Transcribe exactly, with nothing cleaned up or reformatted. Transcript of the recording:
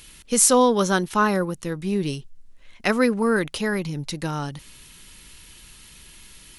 His soul was on fire with their beauty. Every word carried him to God.